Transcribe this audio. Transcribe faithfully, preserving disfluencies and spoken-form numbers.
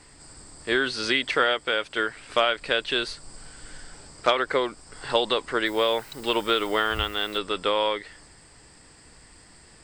Here's the Z-Trap after five catches. Powder coat held up pretty well. A little bit of wearing on the end of the dog.